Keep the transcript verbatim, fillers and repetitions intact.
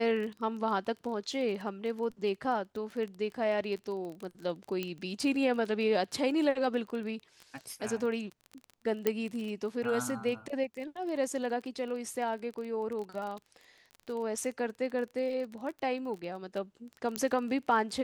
फिर हम वहां तक पहुंचे, हमने वो देखा तो फिर देखा यार ये तो मतलब कोई बीच ही नहीं है, मतलब ये अच्छा ही नहीं लगा बिल्कुल भी। अच्छा। ऐसे थोड़ी गंदगी थी, तो फिर हाँ, वैसे हाँ, हाँ। देखते देखते ना फिर ऐसे लगा कि चलो इससे आगे कोई और होगा। तो ऐसे करते करते बहुत टाइम हो गया, मतलब कम से कम भी पाँच छः